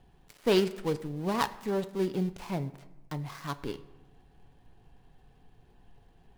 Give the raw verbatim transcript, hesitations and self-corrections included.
Faith was rapturously intent and happy.